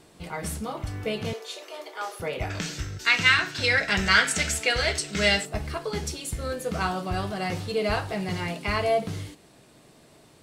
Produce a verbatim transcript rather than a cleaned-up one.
Our smoked bacon chicken Alfredo. I have here a nonstick skillet with a couple of teaspoons of olive oil that I've heated up, and then I added